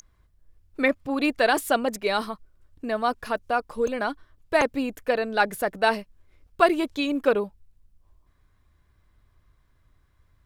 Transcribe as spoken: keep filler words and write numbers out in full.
ਮੈਂ ਪੂਰੀ ਤਰ੍ਹਾਂ ਸਮਝ ਗਿਆ ਹਾਂ! ਨਵਾਂ ਖਾਤਾ ਖੋਲ੍ਹਣਾ ਭੈਭੀਤ ਕਰਨ ਲੱਗ ਸਕਦਾ ਹੈ, ਪਰ ਯਕੀਨ ਕਰੋ,